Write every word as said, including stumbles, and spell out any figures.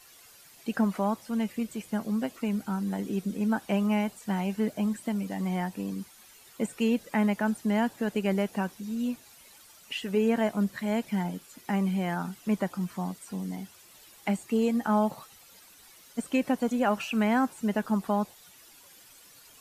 Die Komfortzone fühlt sich sehr unbequem an, weil eben immer Enge, Zweifel, Ängste mit einhergehen. Es geht eine ganz merkwürdige Lethargie, Schwere und Trägheit einher mit der Komfortzone. Es gehen auch, es geht tatsächlich auch Schmerz mit der Komfortzone